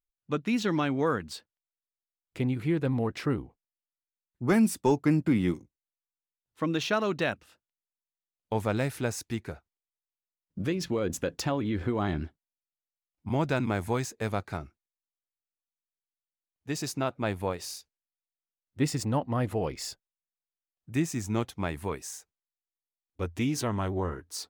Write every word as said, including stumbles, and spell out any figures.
But these are my words. Can you hear them more true? When spoken to you. From the shallow depth. Of a lifeless speaker. These words that tell you who I am. More than my voice ever can. This is not my voice. This is not my voice. This is not my voice. But these are my words.